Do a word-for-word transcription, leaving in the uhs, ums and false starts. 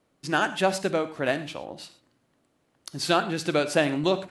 It's not just about credentials. It's not just about saying, look,